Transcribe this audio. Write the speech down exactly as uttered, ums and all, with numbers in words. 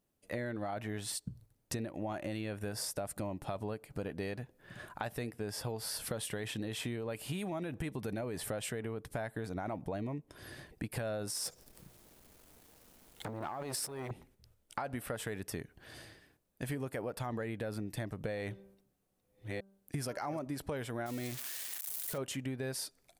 Aaron Rodgers didn't want any of this stuff going public, but it did. I think this whole frustration issue, like, he wanted people to know he's frustrated with the Packers, and I don't blame him, because, I mean, obviously, I'd be frustrated too. If you look at what Tom Brady does in Tampa Bay, he's like, I want these players around me. Coach, you do this.